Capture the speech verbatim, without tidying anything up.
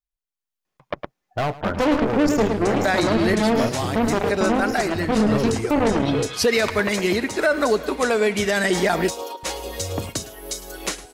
சரி, அப்ப நீங்க இருக்கிற ஒத்துக்கொள்ள வேண்டியதானே ஐயா. அப்படி